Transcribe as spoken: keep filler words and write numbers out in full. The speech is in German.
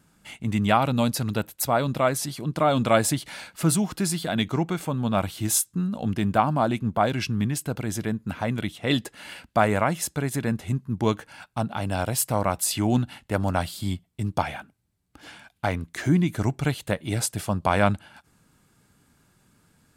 In den Jahren neunzehnhundertzweiunddreißig und dreiunddreißig versuchte sich eine Gruppe von Monarchisten um den damaligen bayerischen Ministerpräsidenten Heinrich Held bei Reichspräsident Hindenburg an einer Restauration der Monarchie in Bayern. Ein König Ruprecht der Erste von Bayern